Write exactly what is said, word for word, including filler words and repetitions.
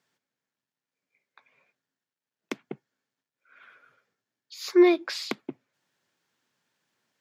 Snakes